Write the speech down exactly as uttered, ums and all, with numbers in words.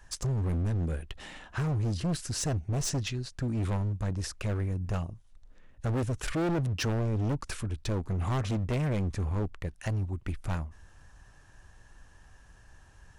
Stone remembered how he used to send messages to Yvonne by this carrier dove, and with a thrill of joy looked for the token, hardly daring to hope that any would be found.